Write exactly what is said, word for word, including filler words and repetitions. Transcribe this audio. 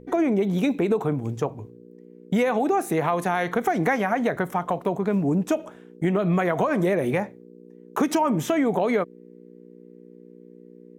嗰樣嘢已經俾到佢滿足。而係好多時候就係佢忽然間有一日佢發覺到佢嘅滿足原來唔係由嗰樣嘢嚟嘅，佢再唔需要嗰樣。